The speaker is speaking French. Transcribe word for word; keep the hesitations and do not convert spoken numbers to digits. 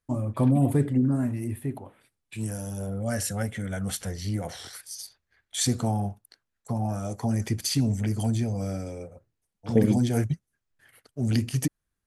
euh, comment en fait l'humain est, est fait, quoi. Puis euh, ouais, c'est vrai que la nostalgie, oh, pff, tu sais, quand, quand, euh, quand on était petit, on voulait grandir, euh, on Trop voulait vite. grandir vite, on voulait quitter.